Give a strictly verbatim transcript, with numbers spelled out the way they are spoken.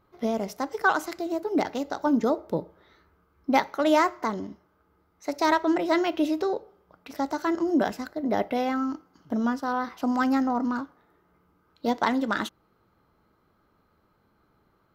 beres. Tapi kalau sakitnya itu ndak ketok kon jopo, ndak kelihatan. Secara pemeriksaan medis itu dikatakan enggak sakit, ndak ada yang bermasalah, semuanya normal. Ya paling cuma